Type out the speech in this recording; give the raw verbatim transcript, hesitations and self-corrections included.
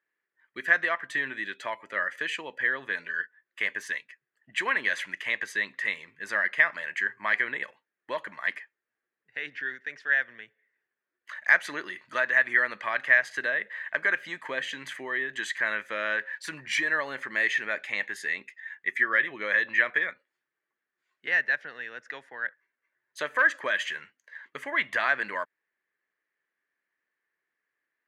We've had the opportunity to talk with our official apparel vendor, Campus Incorporated. Joining us from the Campus Incorporated team is our account manager, Mike O'Neill. Welcome, Mike. Hey, Drew. Thanks for having me. Absolutely. Glad to have you here on the podcast today. I've got a few questions for you, just kind of uh, some general information about Campus Incorporated. If you're ready, we'll go ahead and jump in. Yeah, definitely. Let's go for it. So first question, before we dive into our